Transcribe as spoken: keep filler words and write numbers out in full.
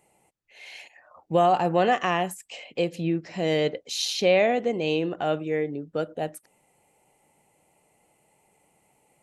Well, I want to ask if you could share the name of your new book that's